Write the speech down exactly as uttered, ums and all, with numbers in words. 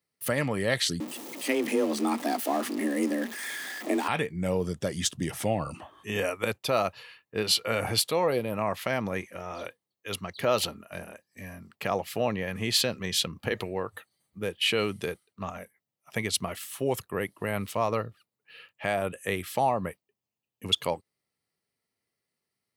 family actually. Cave Hill is not that far from here either. And I didn't know that that used to be a farm. Yeah, that uh, is a historian in our family uh, is my cousin uh, in California, and he sent me some paperwork that showed that my, I think it's my fourth great grandfather had a farm. It, it was called